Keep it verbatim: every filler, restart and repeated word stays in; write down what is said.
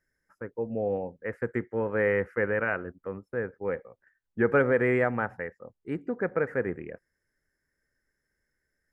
sé como ese tipo de federal. Entonces, bueno, yo preferiría más eso. ¿Y tú qué preferirías?